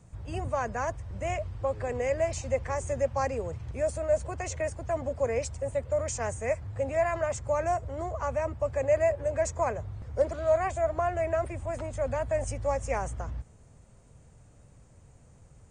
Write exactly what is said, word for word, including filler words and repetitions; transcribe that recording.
invadat de păcănele și de case de pariuri. Eu sunt născută și crescută în București, în sectorul șase. Când eu eram la școală, nu aveam păcănele lângă școală. Într-un oraș normal, noi n-am fi fost niciodată în situația asta.